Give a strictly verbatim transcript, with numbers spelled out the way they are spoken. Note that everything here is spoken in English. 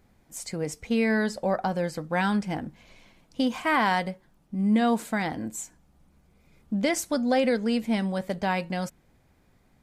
to his peers or others around him. He had no friends. This would later leave him with a diagnosis